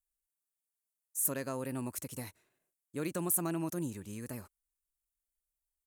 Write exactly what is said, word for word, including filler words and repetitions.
それが俺の目的で頼朝様のもとにいる理由だよ。